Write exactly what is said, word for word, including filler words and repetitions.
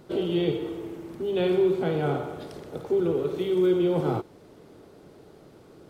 ये नीनाइमु साया अखुलो असीवे म्योहा